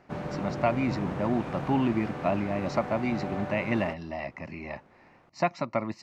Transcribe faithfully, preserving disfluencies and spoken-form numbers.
seitsemänsataaviisikymmentä uutta tullivirkailijaa ja sataviisikymmentä eläinlääkäriä. Saksa tarvitsi